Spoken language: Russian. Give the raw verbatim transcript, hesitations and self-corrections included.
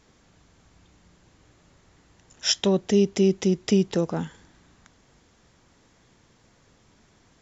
что ты ты ты ты только